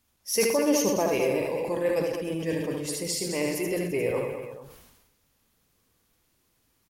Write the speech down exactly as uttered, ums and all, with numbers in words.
Secondo il suo parere, occorreva dipingere con gli stessi mezzi del vero.